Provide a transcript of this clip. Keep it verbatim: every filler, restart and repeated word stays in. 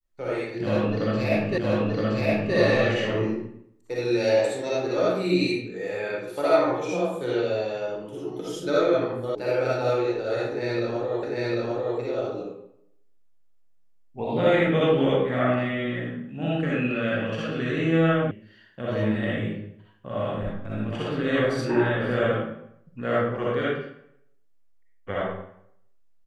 طيب اه ال- مترجم لعبت اه مترجم لعبت متوحش قوي. ال- اسمه ده انت دلوقتي آه، بتتفرج على مطوشة في مطوش- مطوشة الدوري، ولا متابع بقى الدوري الدوريات اللي هي اللي بره وكده ولا؟ والله برضو يعني ممكن الماتشات اللي هي قبل النهائي. اه يعني الماتشات اللي هي بحس ان هي فيها لاعب كرة بجد.